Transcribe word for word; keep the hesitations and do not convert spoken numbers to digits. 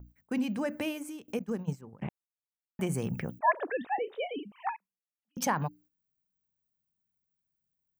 Quindi due pesi e due misure. Ad esempio, diciamo